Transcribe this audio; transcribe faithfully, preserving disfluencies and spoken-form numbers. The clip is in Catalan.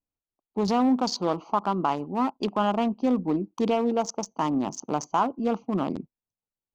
Poseu un cassó al foc amb aigua i quan arrenqui el bull tireu-hi les castanyes, la sal i el fonoll.